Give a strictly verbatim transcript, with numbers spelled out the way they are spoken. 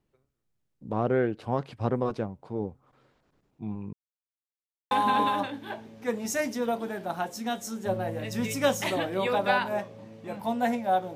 말을 정확히 발음하지 않고 음, 今日にせんじゅうろくねんのはちがつじゃないやじゅういちがつのようかだね。いやこんな日がある